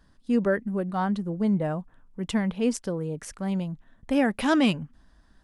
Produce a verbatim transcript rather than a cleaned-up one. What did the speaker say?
Hubert, who had gone to the window, returned hastily, exclaiming, "They are coming!"